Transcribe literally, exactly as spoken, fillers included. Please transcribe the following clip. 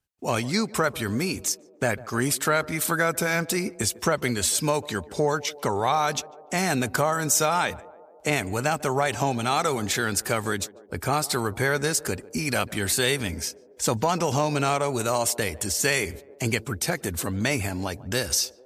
While you prep your meats, that grease trap you forgot to empty is prepping to smoke your porch, garage, and the car inside. And without the right home and auto insurance coverage, the cost to repair this could eat up your savings. So bundle home and auto with Allstate to save and get protected from mayhem like this.